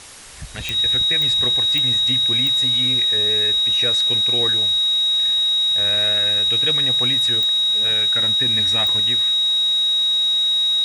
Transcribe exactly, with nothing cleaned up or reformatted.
Значить, ефективність, пропорційність дій поліції під час контролю, дотримання поліцією карантинних заходів,